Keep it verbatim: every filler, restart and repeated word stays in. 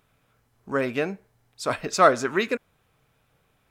Reagan. Sorry, sorry, is it Regan?